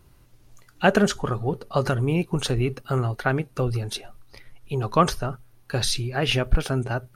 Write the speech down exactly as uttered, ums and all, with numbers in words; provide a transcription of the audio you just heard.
Ha transcorregut el termini concedit en el tràmit d'audiència i no consta que s'hi haja presentat